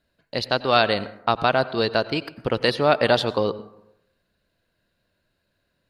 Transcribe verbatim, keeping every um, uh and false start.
Estatuaren aparatuetatik prozesua erasoko.